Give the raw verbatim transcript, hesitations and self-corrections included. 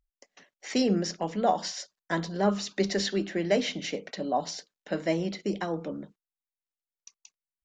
Themes of loss and love's bittersweet relationship to loss pervade the album.